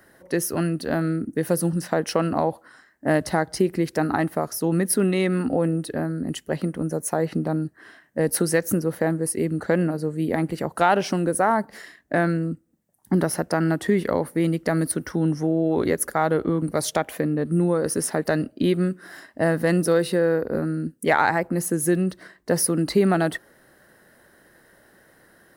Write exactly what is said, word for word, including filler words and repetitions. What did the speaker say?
ist. Und ähm, wir versuchen es halt schon auch äh, tagtäglich dann einfach so mitzunehmen und ähm, entsprechend unser Zeichen dann äh, zu setzen, sofern wir es eben können. Also wie eigentlich auch gerade schon gesagt, ähm, und das hat dann natürlich auch wenig damit zu tun, wo jetzt gerade irgendwas stattfindet. Nur es ist halt dann eben, äh, wenn solche ähm, ja, Ereignisse sind, dass so ein Thema natürlich